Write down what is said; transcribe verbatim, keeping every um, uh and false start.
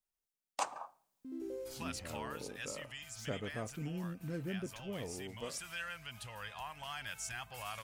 Plus, cars, S U Vs, Sabbath minivans, and more. November twelfth. See most of their inventory online at Sample Auto.